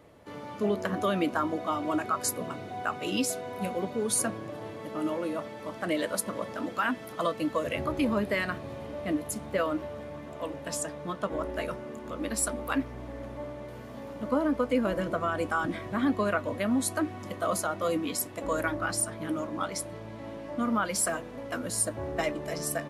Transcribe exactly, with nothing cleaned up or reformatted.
tullut tähän toimintaan mukaan vuonna kaksituhattaviisi joulukuussa. Ja olen ollut jo kohta neljätoista vuotta mukana. Aloitin koirien kotihoitajana ja nyt sitten olen ollut tässä monta vuotta jo toiminnassa mukana. No, koiran kotihoitajalta vaaditaan vähän koirakokemusta, että osaa toimia sitten koiran kanssa ihan normaalisti. normaalissa tämmöisessä päivittäisessä